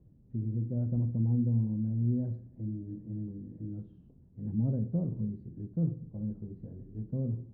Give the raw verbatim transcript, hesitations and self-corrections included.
Fíjese que ahora estamos tomando medidas en, en, el, en, los, en las moras de todos los juicios, de todos los poderes judiciales, de todos los